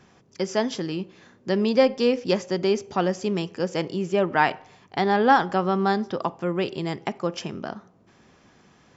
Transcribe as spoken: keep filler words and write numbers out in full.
essentially the media gave yesterday's policymakers an easier ride and allowed government to operate in an echo chamber